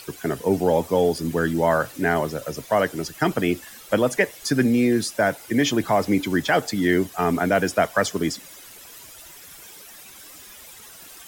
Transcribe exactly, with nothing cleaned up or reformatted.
kind of overall goals and where you are now as a, as a product and as a company. But let's get to the news that initially caused me to reach out to you, um, and that is that press release.